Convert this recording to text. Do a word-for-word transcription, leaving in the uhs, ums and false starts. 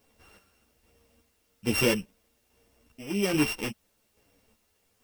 They said, we understand